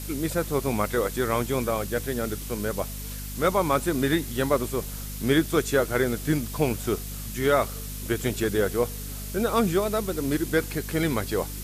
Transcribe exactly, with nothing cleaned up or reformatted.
Mister Toto Mateo, Ranjon down, Jatin and the Meba. Meba Mati, Miri Yambadoso, Mirito Chia Karin, Tin Kong, Juya, between Chedia. Then I'm sure that Miri Bet Kelly Macho.